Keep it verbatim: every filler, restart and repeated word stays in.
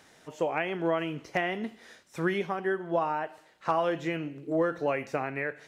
So I am running ten three hundred watt halogen work lights on there.